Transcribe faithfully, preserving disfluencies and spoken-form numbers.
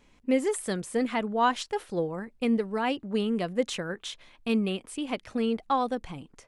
Missus Simpson had washed the floor in the right wing of the church, and Nancy had cleaned all the paint.